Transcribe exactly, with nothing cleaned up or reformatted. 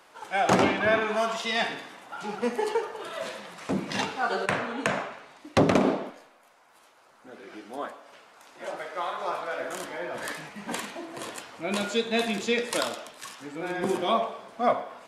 哎，我给来了，往起。Nou, dat is niet. Nou, dat is mooi. Ja, bij carnaval werken, oké dan. En dat zit net in het zichtveld. Dus dat is goed, hoor. Oh.